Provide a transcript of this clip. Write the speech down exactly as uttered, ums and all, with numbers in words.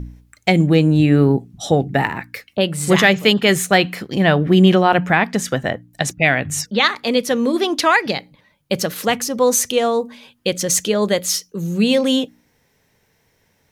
and when you hold back. Exactly. Which I think is like, you know, we need a lot of practice with it as parents. Yeah. And it's a moving target. It's a flexible skill. It's a skill that's really